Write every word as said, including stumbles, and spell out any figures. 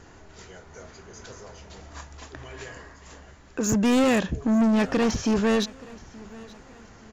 сбер у меня красивая жена